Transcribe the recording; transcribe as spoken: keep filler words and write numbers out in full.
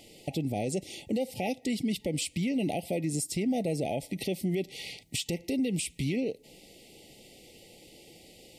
Art und Weise. Und da fragte ich mich beim Spielen, und auch weil dieses Thema da so aufgegriffen wird, steckt in dem Spiel